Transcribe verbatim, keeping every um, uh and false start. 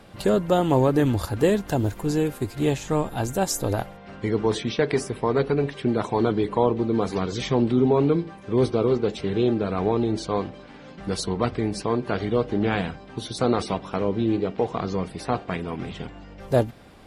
که به مواد مخدر تمرکز فکریش را از دست داده. دیگه با شیشک استفاده کردم که چون در خانه بیکار بودم، از ورزشم دور ماندم. روز در روز در چهره‌ام، در روان انسان، در صحبت انسان تغییرات میآید، خصوصا اعصاب خرابی میگه پاخ هزار فیصد پیدا میشه. در